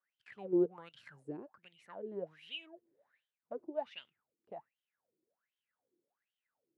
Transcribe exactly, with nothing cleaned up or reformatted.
חיל מאוד מאוד חזק בניסיון להבין מה קורה שם. כן.